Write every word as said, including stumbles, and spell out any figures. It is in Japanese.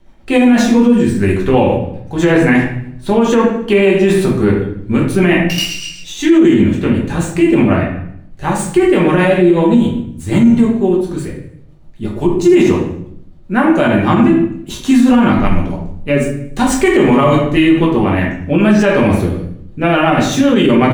稀有な仕事術でいくと、こちらですね。装飾系術則むっつめ。周囲の人に助けてもらえ。助けてもらえるように全力を尽くせ。いや、こっちでしょ。なんかね、なんで引きずらなあかんのと。いや、助けてもらうっていうことがね、同じだと思うんですよ。だから、周囲を巻